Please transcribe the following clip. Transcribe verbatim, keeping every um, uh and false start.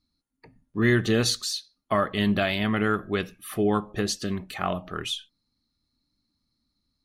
Rear discs are in diameter with four piston calipers.